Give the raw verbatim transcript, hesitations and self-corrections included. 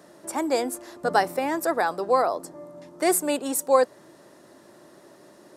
attendance, but by fans around the world. This made esports